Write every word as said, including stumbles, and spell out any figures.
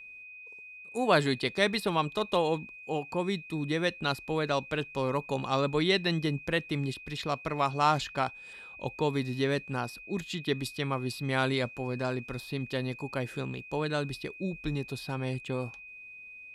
Uvažujte, keby som vám toto o, o kovidu devätnásť povedal pred pol rokom, alebo jeden deň predtým, než prišla prvá hláška o kovid devätnásť, určite by ste ma vysmiali a povedali, prosím ťa, nekúkaj filmy. Povedali by ste úplne to samé, čo